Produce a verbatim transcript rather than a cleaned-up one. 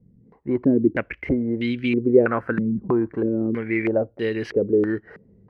vi är ett arbetarparti, vi vill gärna ha förlängd sjuklön och vi vill att det ska bli